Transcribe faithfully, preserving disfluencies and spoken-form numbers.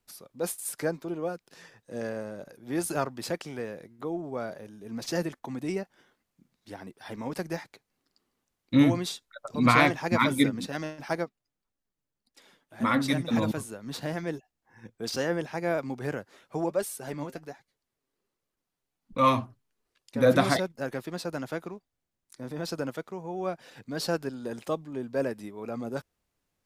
بس كان طول الوقت آه، بيظهر بشكل جوه ال- المشاهد الكوميدية، يعني هيموتك ضحك. هو امم مش هو مش هيعمل معاك حاجة معاك فذة، جدا. مش هيعمل حاجة معاك مش هيعمل جدا حاجة والله. فذة، مش هيعمل مش هيعمل حاجة مبهرة، هو بس هيموتك ضحك. اه، كان ده في ده حقيقي. مشهد كان في مشهد انا فاكره كان في مشهد انا فاكره هو مشهد ال- الطبل البلدي، ولما